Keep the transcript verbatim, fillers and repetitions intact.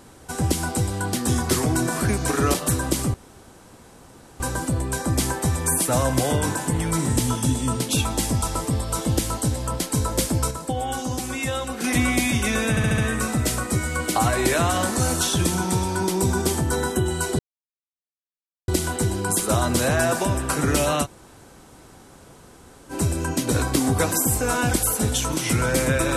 і друг, і брат. Самотню ніч полум'ям гріє, а я лечу за небо край, де туга в серце чуже.